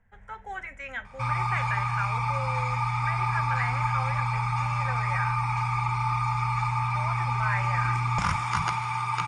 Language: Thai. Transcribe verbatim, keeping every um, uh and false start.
ก็กูจริงๆอ่ะกูไม่ได้ใส่ใจเขากูไม่ได้ทำอะไรให้เขาอย่างเต็มที่เลยอ่ะ